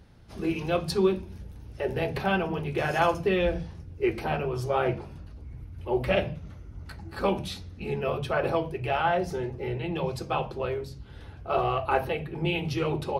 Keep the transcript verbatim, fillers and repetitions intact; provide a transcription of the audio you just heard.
leading up to it. And then kind of when you got out there, it kind of was like, okay, coach, you know, try to help the guys. And, and they know it's about players. Uh, I think me and Joe talked